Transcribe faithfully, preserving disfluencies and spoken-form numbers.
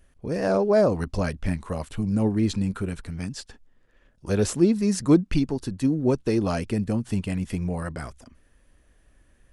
"Well, well," replied Pencroft, whom no reasoning could have convinced, "let us leave these good people to do what they like, and don't think anything more about them."